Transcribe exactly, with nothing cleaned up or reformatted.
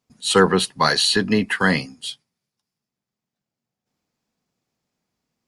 Serviced by Sydney Trains.